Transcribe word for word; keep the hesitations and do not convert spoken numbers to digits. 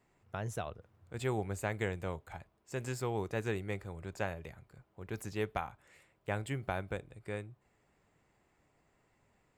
蛮少的。而且我们三个人都有看，甚至说我在这里面可能我就占了两个，我就直接把杨俊版本的跟